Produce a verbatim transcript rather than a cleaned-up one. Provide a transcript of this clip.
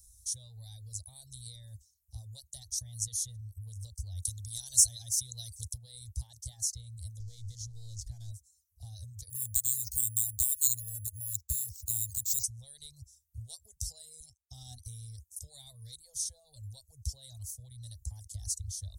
show where I was on the air, uh, what that transition would look like. And to be honest, I, I feel like with the way podcasting and the way visual is kind of, uh, where video is kind of now dominating a little bit more with both, um, it's just learning what would play on a four-hour radio show and what would play on a forty-minute podcasting show.